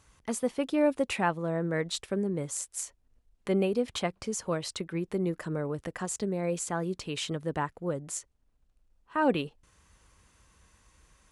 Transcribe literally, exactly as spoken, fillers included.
As the figure of the traveler emerged from the mists, the native checked his horse to greet the newcomer with the customary salutation of the backwoods. "Howdy."